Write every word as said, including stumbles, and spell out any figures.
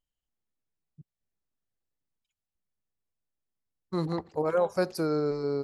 Mhm. Ouais, en fait.